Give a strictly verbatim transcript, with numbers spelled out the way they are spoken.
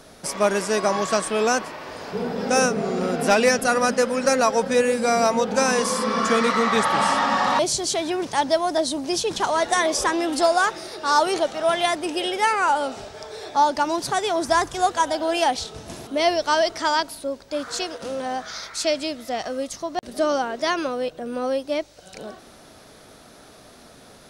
ასპარეზზე გამოსასვლელად და ძალიან წარმატებული და ნაყოფიერი გამოდგა ეს ჩვენი გუნდისთვის. ეს შეჯიბრი ტარდებოდა ზუგდიდში, ჩავატარე სამი ბრძოლა, ავიღე პირველი ადგილი და გამომცხადე ოცდაათ კილო კატეგორიაში. მე ვიყავი ქალაქ ზუგდიდში შეჯიბრზე ვიჩხუბე ბრძოლა და მოვიგე